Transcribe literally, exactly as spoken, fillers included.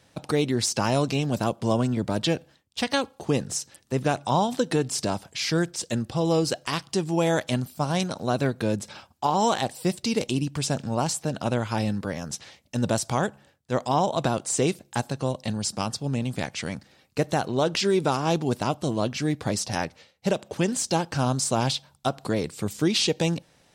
Upgrade your style game without blowing your budget? Check out Quince. They've got all the good stuff, shirts and polos, activewear, and fine leather goods, all at fifty to eighty percent less than other high-end brands. And the best part? They're all about safe, ethical, and responsible manufacturing. Get that luxury vibe without the luxury price tag. Hit up quince.com slash upgrade for free shipping